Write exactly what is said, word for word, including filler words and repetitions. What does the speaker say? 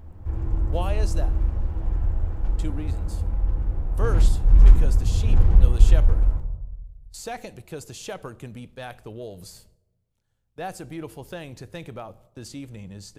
Why is that? Two reasons. First, because the sheep know the shepherd. Second, because the shepherd can beat back the wolves. That's a beautiful thing to think about this evening, is